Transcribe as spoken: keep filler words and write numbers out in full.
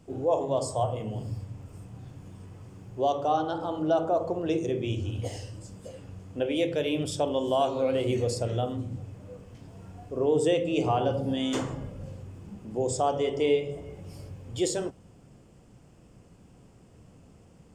व हुवा साइमुन व काना अमलककुम लिइरबिही। नबी करीम सल्लल्लाहु अलैहि वसल्लम रोज़े की हालत में बोसा देते, जिस्म